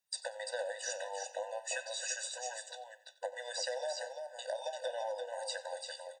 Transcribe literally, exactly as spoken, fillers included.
вспоминать, что он вообще-то существует по милости Аллаха, Аллах даровал ему технику.